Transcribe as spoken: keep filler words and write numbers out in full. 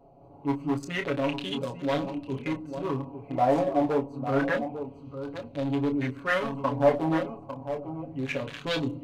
If you see a donkey of one to two through lying under its burden, and you will refrain from helping it, you shall surely